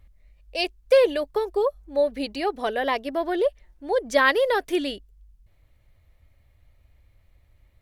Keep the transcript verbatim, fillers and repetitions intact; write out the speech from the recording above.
ଏତେ ଲୋକଙ୍କୁ ମୋ' ଭିଡିଓ ଭଲ ଲାଗିବ ବୋଲି ମୁଁ ଜାଣି ନଥିଲି!